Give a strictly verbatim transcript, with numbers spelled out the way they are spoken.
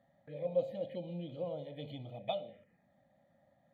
Il ramassait un survenu grand avec une rabale.